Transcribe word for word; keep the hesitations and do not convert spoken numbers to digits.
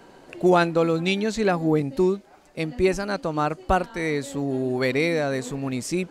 Cuando los niños y la juventud empiezan a tomar parte de su vereda, de su municipio,